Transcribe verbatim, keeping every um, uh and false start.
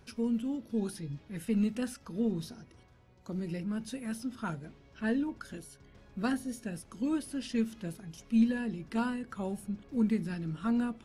schon so groß sind. Er findet das großartig. Kommen wir gleich mal zur ersten Frage. Hallo Chris, was ist das größte Schiff, das ein Spieler legal kaufen und in seinem Hangar